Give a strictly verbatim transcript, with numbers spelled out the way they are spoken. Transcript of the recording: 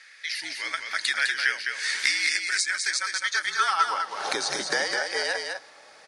chuva, né? Aqui na região. E representa exatamente a vinda da água. Quer dizer, a ideia é